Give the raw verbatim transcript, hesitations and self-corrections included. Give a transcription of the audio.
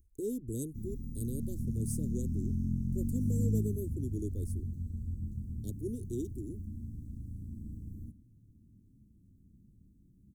এই ব্ৰেণ্ডটোত এনে এটা সমস্যা হোৱাটো প্ৰথমবাৰৰ বাবে মই শুনিবলৈ পাইছোঁ। আপুনি এইটো